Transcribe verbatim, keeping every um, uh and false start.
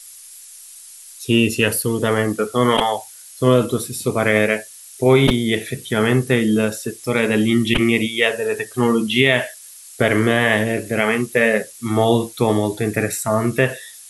Sì, sì, assolutamente, sono, sono del tuo stesso parere. Poi effettivamente il settore dell'ingegneria e delle tecnologie per me è veramente molto, molto interessante,